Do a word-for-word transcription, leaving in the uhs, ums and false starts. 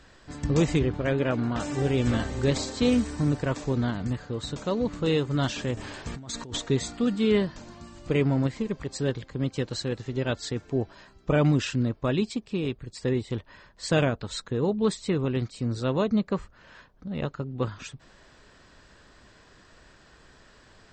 В эфире программа «Время гостей». У микрофона Михаил Соколов. И в нашей московской студии в прямом эфире председатель Комитета Совета Федерации по промышленной политике и представитель Саратовской области Валентин Завадников. Ну, я как бы...